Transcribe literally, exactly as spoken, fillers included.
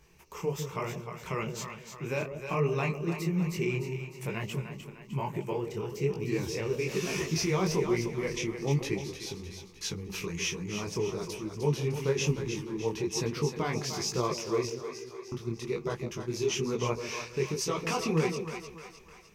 cross-current currents that are likely to maintain financial market volatility at these yes. elevated levels. You see, I thought we, we actually wanted some some inflation. I thought that we wanted inflation, but we wanted central banks to start raising them to get back into a position whereby they could start cutting rates.